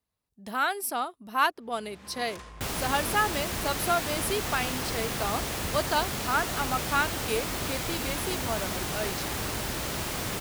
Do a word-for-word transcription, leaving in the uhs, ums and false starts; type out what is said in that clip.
धानसँ भात बनैत छै, सहरसामे सबसँ बेसी पानि छै तँ ओतय धान आ मखान के खेती बेसी भऽ रहल अछि।